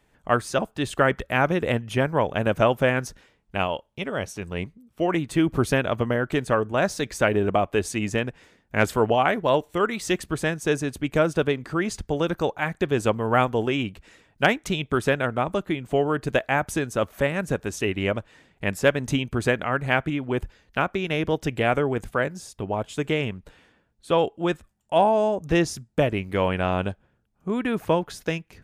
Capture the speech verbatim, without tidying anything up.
are self-described avid and general N F L fans. Now, interestingly, forty-two percent of Americans are less excited about this season. As for why, well, thirty-six percent says it's because of increased political activism around the league. nineteen percent are not looking forward to the absence of fans at the stadium, and seventeen percent aren't happy with not being able to gather with friends to watch the game. So, with all this betting going on, who do folks think